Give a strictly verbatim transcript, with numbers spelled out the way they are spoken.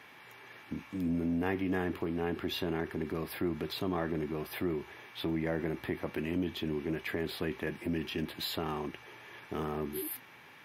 ninety-nine point nine percent aren't going to go through, but some are going to go through. So we are going to pick up an image, and we're going to translate that image into sound. Um,